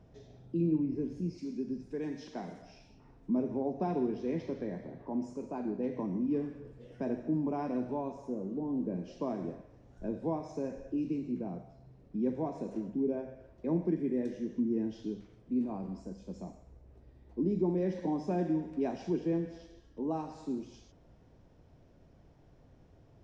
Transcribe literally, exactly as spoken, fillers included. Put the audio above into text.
e no exercício de diferentes cargos, mas voltar hoje a esta terra como Secretário da Economia para comemorar a vossa longa história, a vossa identidade e a vossa cultura é um privilégio que me enche de enorme satisfação. Ligam-me a este Conselho e às suas gentes laços